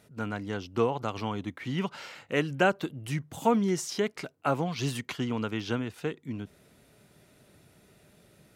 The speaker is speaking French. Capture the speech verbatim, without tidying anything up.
d'un alliage d'or, d'argent et de cuivre. Elle date du premier siècle avant Jésus-Christ. On n'avait jamais fait une